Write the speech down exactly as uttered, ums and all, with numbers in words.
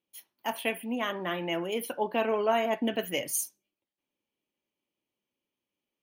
a threfnu annau newydd o garolau adnabyddus.